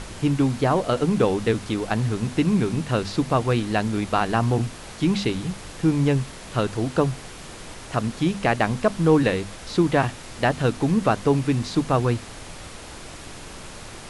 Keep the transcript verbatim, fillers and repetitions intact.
Hindu giáo ở Ấn Độ đều chịu ảnh hưởng tín ngưỡng thờ Supaway là người Bà La Môn, chiến sĩ, thương nhân, thợ thủ công. Thậm chí cả đẳng cấp nô lệ, Sudra, đã thờ cúng và tôn vinh Supaway.